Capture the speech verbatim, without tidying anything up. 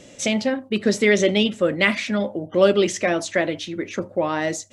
centre because there is a need for a national or globally scaled strategy which requires